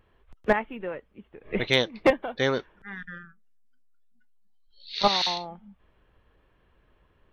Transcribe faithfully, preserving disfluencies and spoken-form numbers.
Actually, do it. You should do it. I can't. Damn it. Oh.